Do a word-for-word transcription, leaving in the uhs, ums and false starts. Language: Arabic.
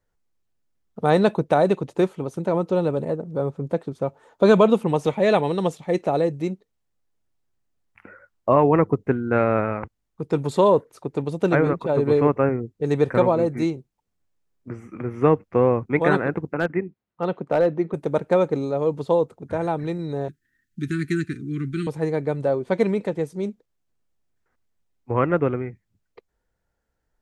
مع انك كنت عادي، كنت طفل، بس انت كمان تقول انا بني ادم، ما فهمتكش بصراحه. فاكر برضو في المسرحيه لما عملنا مسرحيه علاء الدين؟ اه وانا كنت ال كنت البساط كنت البساط اللي ايوه انا بيمشي كنت على، ببساطة، ايوه. اللي كانوا بيركبوا علاء بي... الدين. بز- بالظبط. اه مين وانا كان، كنت انت كنت علاء الدين؟ انا كنت علاء الدين، كنت بركبك اللي هو البساط، كنت احنا عاملين آه، بتاع كده ك- وربنا المسرحيه دي كانت جامده قوي. فاكر مين كانت ياسمين؟ مهند ولا مين؟